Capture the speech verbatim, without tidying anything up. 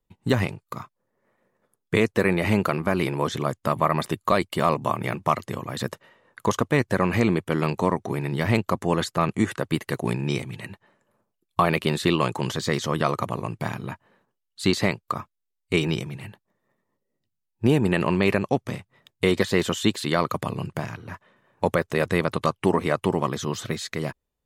ja Henkkaa. Peterin ja Henkan väliin voisi laittaa varmasti kaikki Albanian partiolaiset, koska Peter on helmipöllön korkuinen ja Henkka puolestaan yhtä pitkä kuin Nieminen. Ainakin silloin, kun se seisoo jalkapallon päällä. Siis Henkka, ei Nieminen. Nieminen on meidän ope, eikä seiso siksi jalkapallon päällä. Opettajat eivät ota turhia turvallisuusriskejä,